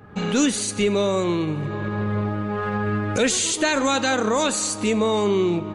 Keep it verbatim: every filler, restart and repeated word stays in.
دوستیمون اشتر و در راستیمون